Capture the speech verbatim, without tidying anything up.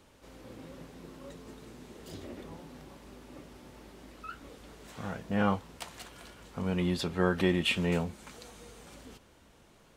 Alright, now I'm going to use a variegated chenille.